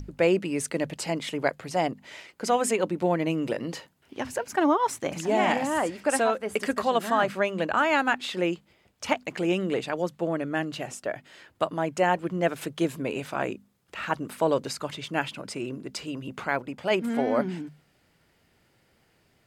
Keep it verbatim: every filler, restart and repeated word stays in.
the baby is going to potentially represent? Because obviously it'll be born in England. Yeah, I was going to ask this. Yes. Yeah, yeah, you've got to so have this. It could qualify now. For England. I am actually technically English. I was born in Manchester, but my dad would never forgive me if I hadn't followed the Scottish national team, the team he proudly played mm. for.